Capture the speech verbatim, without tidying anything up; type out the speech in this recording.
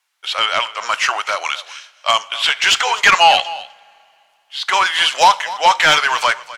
So I, I'm not sure what that one is. Um, so just go and get them all. Just go, just walk, walk out of there with like